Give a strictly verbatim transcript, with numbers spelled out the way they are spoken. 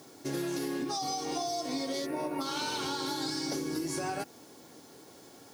Non moriremo mai.